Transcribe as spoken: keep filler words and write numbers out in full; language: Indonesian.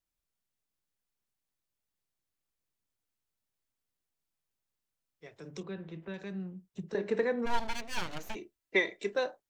Ya tentu kan kita kan kita kita kan ngomongin apa sih? Kayak kita